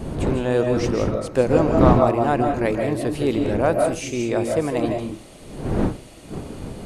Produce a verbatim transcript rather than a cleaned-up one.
Ciunile rușilor. Sperăm ca marinarii ucraineni să fie eliberați și, asemenea,